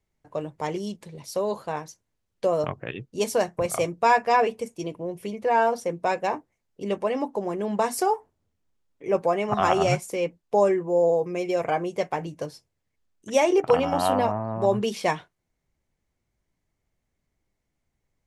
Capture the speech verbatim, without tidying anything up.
con los palitos, las hojas, todo. Ok. Y eso después se Wow. empaca, ¿viste? Tiene como un filtrado, se empaca y lo ponemos como en un vaso, lo ponemos ahí a Ah, ese polvo medio ramita de palitos. Y ahí le ponemos una ah. bombilla.